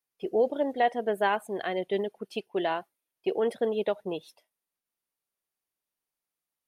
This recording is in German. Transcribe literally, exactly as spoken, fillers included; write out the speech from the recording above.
Die oberen Blätter besaßen eine dünne Cuticula, die unteren jedoch nicht.